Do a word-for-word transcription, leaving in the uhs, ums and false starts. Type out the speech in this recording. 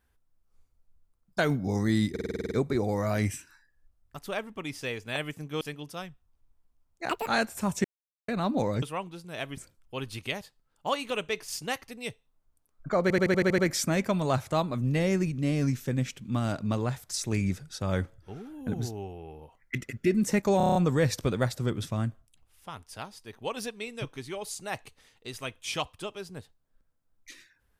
Don't worry, it'll be all right. That's what everybody says, and everything goes single time. Yeah, I had to tattoo, and I'm all right. What's wrong, doesn't it? Every what did you get? Oh, you got a big snake, didn't you? I got a big, big, big, big, big, big snake on my left arm. I've nearly, nearly finished my, my left sleeve. So it, was, it, it didn't tickle on the wrist, but the rest of it was fine. Fantastic. What does it mean though? Because your snake is like chopped up, isn't it?